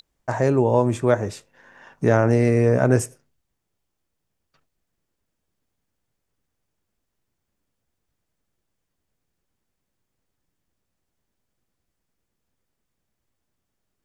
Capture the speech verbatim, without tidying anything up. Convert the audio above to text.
حلو، اه مش وحش يعني. انا س...